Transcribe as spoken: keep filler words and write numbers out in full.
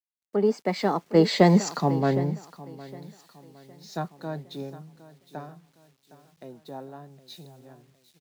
Police Special Operations Command, Saka Jim Ta and Jalan Chengam.